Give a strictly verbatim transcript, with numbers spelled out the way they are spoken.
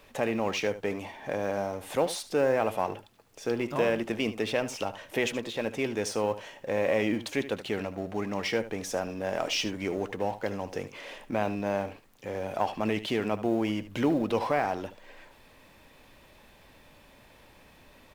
Tele Norrköping. Eh, Frost eh, i alla fall. Så lite, ja. lite vinterkänsla. För er som inte känner till det så eh, är jag utflyttad Kirunabo, bor i Norrköping sedan eh, tjugo år tillbaka eller någonting. Men eh, ja, man är ju Kirunabo i blod och själ.